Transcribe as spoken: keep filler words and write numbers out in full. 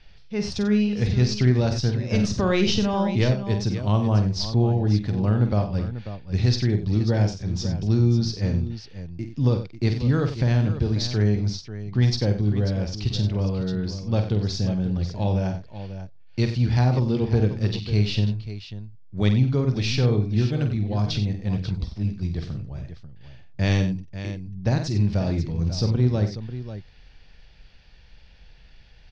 History, a history lesson, history. Inspirational. Yep, it's an yep, online it's an school online where you can learn about like the history of bluegrass and some blues. And it, look, if you're a fan of Billy Strings, Green Sky Bluegrass, Kitchen Dwellers, Leftover Salmon, like all that, if you have a little bit of education, when you go to the show, you're going to be watching it in a completely different way, and and that's invaluable. And somebody like